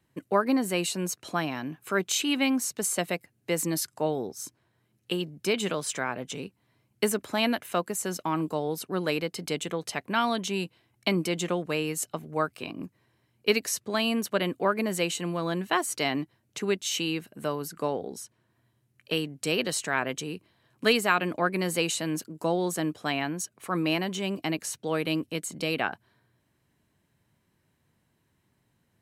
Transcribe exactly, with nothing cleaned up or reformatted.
an organization's plan for achieving specific business goals. A digital strategy is a plan that focuses on goals related to digital technology and digital ways of working. It explains what an organization will invest in to achieve those goals. A data strategy lays out an organization's goals and plans for managing and exploiting its data.